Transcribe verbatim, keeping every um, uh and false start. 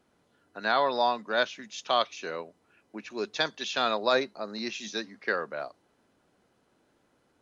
an hour-long grassroots talk show which will attempt to shine a light on the issues that you care about.